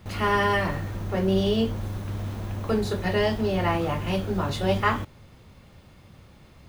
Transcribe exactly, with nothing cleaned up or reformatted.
ค่ะวันนี้คุณสุภฤกษ์มีอะไรอยากให้คุณหมอช่วยคะ